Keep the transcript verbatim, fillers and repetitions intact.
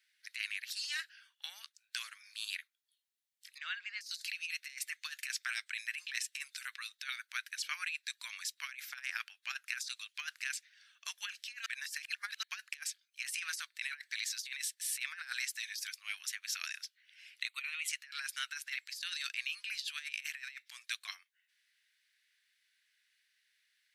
de energía o dormir. No olvides suscribirte a este podcast para aprender inglés en tu reproductor de podcast favorito como Spotify, Apple Podcasts, Google Podcasts o cualquier otro podcast, y así vas a obtener actualizaciones semanales de nuestros nuevos episodios. Recuerda visitar las notas del episodio en english way r d punto com.